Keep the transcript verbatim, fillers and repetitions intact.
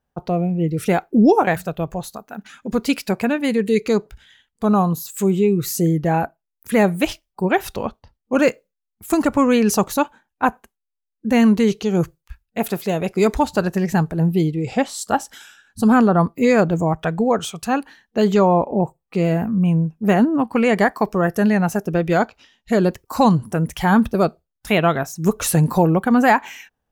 av en video flera år efter att du har postat den. Och på TikTok kan en video dyka upp på någons For You-sida flera veckor efteråt. Och det funkar på Reels också, att den dyker upp efter flera veckor. Jag postade till exempel en video i höstas som handlade om Ödevarta gårdshotell, där jag och eh, min vän och kollega, copywritern Lena Zetterberg Björk, höll ett content camp. Det var tre dagars vuxenkollo kan man säga.